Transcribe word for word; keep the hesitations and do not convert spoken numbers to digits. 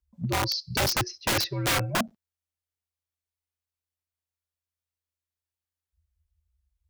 dans, dans cette situation-là, non?